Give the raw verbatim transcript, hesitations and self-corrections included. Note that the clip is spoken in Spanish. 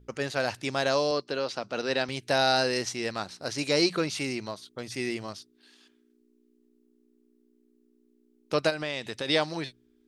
propenso a lastimar a otros, a perder amistades y demás. Así que ahí coincidimos, coincidimos. Totalmente, estaría muy